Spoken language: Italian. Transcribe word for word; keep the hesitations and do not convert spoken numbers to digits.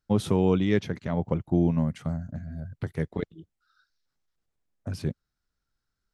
soli e cerchiamo qualcuno, cioè, eh, perché è quello. Eh sì.